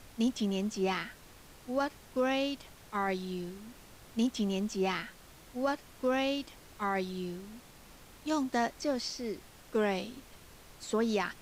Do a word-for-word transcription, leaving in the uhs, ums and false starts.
你几年级啊 ？What grade are you？ 你几年级啊 ？What grade are you？ 用的就是 grade， 所以啊，